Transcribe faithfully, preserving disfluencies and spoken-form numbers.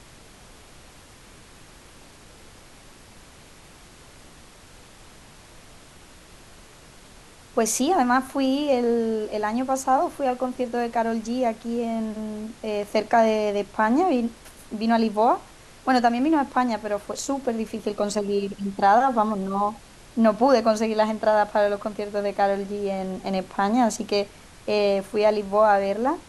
Pues sí, además fui el, el año pasado, fui al concierto de Karol G aquí en, eh, cerca de, de España, vin- vino a Lisboa. Bueno, también vino a España, pero fue súper difícil conseguir entradas, vamos, no, no pude conseguir las entradas para los conciertos de Karol G en, en España, así que eh, fui a Lisboa a verla.